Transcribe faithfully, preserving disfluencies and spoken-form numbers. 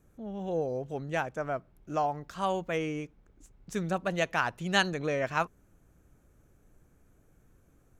โอ้โหผมอยากจะแบบลองเข้าไปซึมซับบรรยากาศที่นั่นจังเลยครับ